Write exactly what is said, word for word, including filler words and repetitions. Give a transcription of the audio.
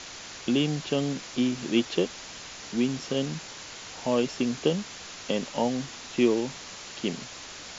Lim Cherng Yih Richard, Vincent Hoisington and Ong Tjoe Kim.